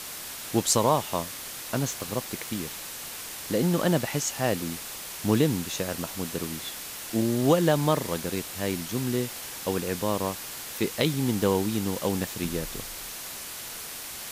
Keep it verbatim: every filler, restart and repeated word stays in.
وبصراحة أنا استغربت كثير، لأنه أنا بحس حالي ملم بشعر محمود درويش، ولا مرة قريت هاي الجملة أو العبارة في أي من دواوينه أو نثرياته.